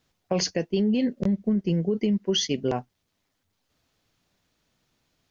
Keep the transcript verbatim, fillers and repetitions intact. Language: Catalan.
Els que tinguin un contingut impossible.